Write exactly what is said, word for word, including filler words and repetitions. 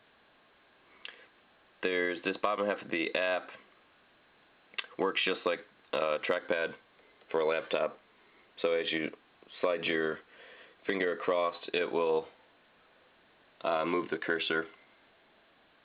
There's this bottom half of the app, works just like a trackpad for a laptop. So as you slide your finger across, it will uh, move the cursor.